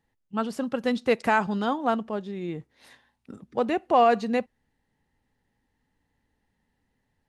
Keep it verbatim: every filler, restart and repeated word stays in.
Mas você não pretende ter carro, não? Lá não pode ir. Poder pode, né?